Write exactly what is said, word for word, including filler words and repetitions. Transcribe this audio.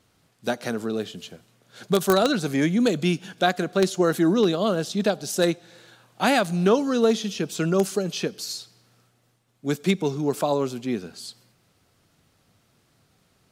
That kind of relationship. But for others of you, you may be back at a place where if you're really honest, you'd have to say, I have no relationships or no friendships with people who are followers of Jesus.